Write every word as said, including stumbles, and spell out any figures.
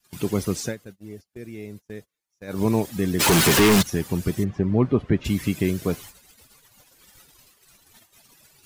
tutto questo set di esperienze, servono delle competenze, competenze molto specifiche in questo